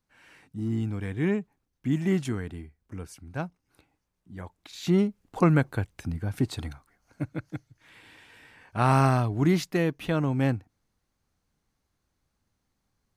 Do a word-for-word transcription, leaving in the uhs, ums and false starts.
이 노래를 빌리 조엘이 불렀습니다. 역시 폴 맥카트니가 피처링하고요. 아, 우리 시대의 피아노맨